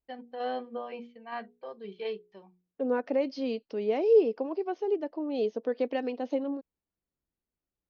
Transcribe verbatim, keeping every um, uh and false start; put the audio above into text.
tentando ensinar de todo jeito. Eu não acredito. E aí, como que você lida com isso? Porque pra mim tá sendo mui